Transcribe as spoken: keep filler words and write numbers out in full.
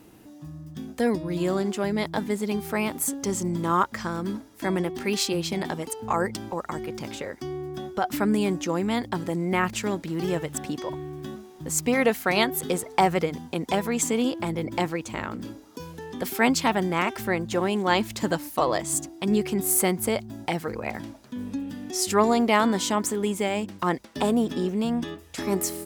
The real enjoyment of visiting France does not come from an appreciation of its art or architecture, but from the enjoyment of the natural beauty of its people. The spirit of France is evident in every city and in every town. The French have a knack for enjoying life to the fullest, and you can sense it everywhere. Strolling down the Champs-Élysées on any evening transforms